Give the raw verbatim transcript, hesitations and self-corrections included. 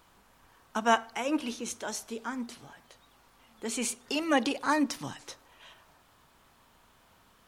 Aber eigentlich ist das die Antwort. Das ist immer die Antwort.